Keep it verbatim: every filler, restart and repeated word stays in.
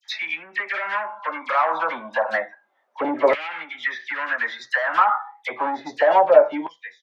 si integrano con i browser internet, con i programmi di gestione del sistema e con il sistema operativo stesso.